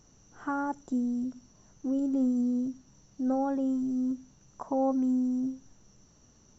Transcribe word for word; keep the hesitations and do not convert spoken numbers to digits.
Hattie, Willie, Nolly, Comey.